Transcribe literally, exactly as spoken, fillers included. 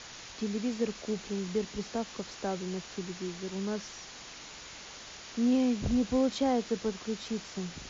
телевизор куплен, сберприставка вставлена в телевизор. У нас не, не получается подключиться.